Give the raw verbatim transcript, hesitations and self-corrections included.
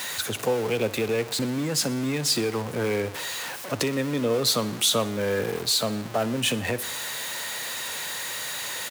sprog eller dialekt. Samir, Samir, siger du. Øh, og det er nemlig noget, som, som, øh, som Bayern München H F